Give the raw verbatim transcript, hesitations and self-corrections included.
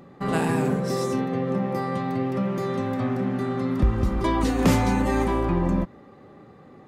last.